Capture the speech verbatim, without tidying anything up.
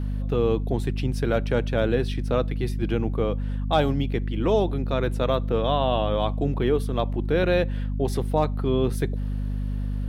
consecințele a ceea ce ai ales și îți arată chestii de genul că ai un mic epilog în care îți arată a, acum că eu sunt la putere o să fac uh, secu-